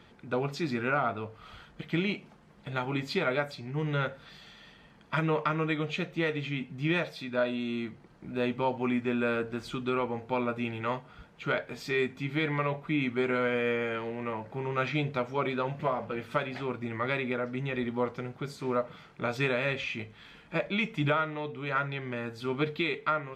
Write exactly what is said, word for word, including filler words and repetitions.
da qualsiasi reato, perché lì la polizia, ragazzi, non hanno, hanno dei concetti etici diversi dai, dai popoli del, del sud Europa un po' latini, no? Cioè, se ti fermano qui per, eh, uno, con una cinta fuori da un pub che fai disordini, magari i carabinieri riportano in questura, la sera esci, eh, lì ti danno due anni e mezzo, perché hanno